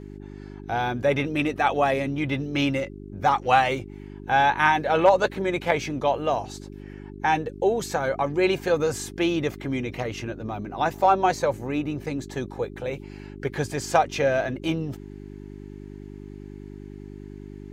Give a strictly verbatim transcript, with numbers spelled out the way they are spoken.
Um, they didn't mean it that way and you didn't mean it that way. Uh, and a lot of the communication got lost. And also, I really feel the speed of communication at the moment. I find myself reading things too quickly because there's such a, an in